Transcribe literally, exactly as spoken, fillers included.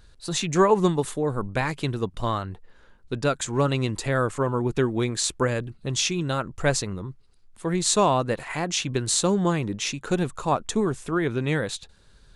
So she drove them before her back into the pond, the ducks running in terror from her with their wings spread, and she not pressing them, for he saw that had she been so minded she could have caught two or three of the nearest.